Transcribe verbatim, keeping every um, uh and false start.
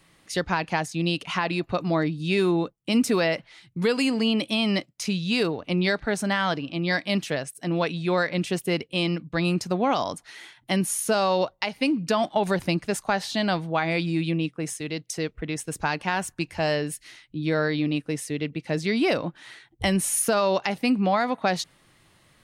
your podcast unique? How do you put more you into it? Really lean in to you and your personality and your interests and what you're interested in bringing to the world. And so I think don't overthink this question of why are you uniquely suited to produce this podcast, because you're uniquely suited because you're you. And so I think more of a question